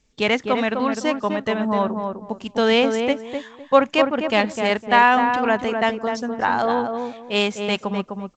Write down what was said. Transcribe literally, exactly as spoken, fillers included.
¿Quieres comer dulce? Cómete mejor un poquito de este. ¿Por qué? Porque al ser tan un chocolate tan concentrado, este, como, como